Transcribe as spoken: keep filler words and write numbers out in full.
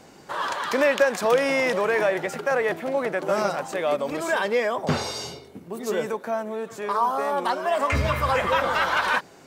근데 일단 저희 노래가 이렇게 색다르게 편곡이 됐다는 아, 것 자체가 너무. 우리 노래 아니에요. 무슨 노래? 지독한 후유증 아, 때문에. 남매랑 정신이 없어가지고.